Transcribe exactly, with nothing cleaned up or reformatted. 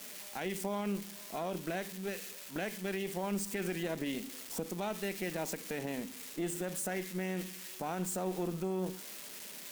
IPhone और black blackberry phones के ज़रिए भी खुतबा देखे जा सकते हैं। इस वेबसाइट में पाँच सौ उर्दू